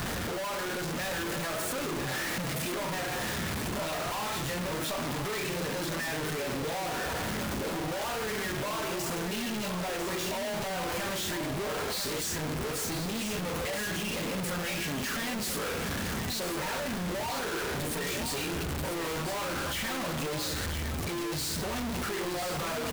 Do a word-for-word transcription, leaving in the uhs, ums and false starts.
water, it doesn't matter if you have food. If you don't have uh, oxygen or something to breathe, it doesn't matter if you have water. But the water in your body is the medium by which all biochemistry works. It's the, it's the medium of energy and information transfer. So having water deficiency or water challenges is going to create a lot of biochemistry.